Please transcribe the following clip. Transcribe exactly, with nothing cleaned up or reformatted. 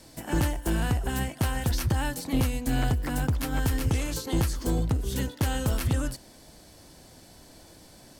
Ай-ай-ай, ай, растают снега, как мои ресницы, клубы взлетай, ловлю.